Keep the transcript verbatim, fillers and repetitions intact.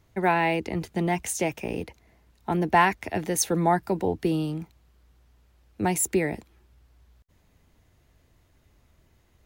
ride into the next decade on the back of this remarkable being, my spirit.